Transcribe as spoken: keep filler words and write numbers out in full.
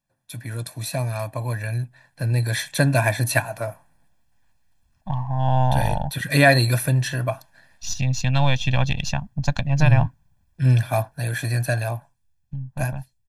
就比如说图像啊，包括人的那个是真的还是假的。对，哦，就是 A I 的一个分支吧。行行，那我也去了解一下，我再改天再聊。嗯嗯，好，那有时间再聊，嗯，拜拜。拜。